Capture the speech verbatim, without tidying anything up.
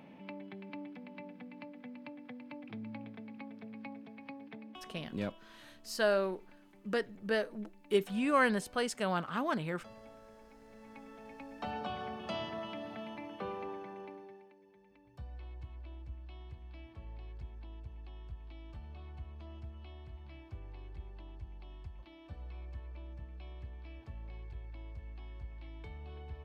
Can't. Yep. So, but but if you are in this place going, I want to hear.